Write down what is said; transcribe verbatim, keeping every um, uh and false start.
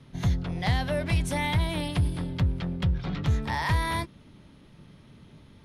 never be tamed.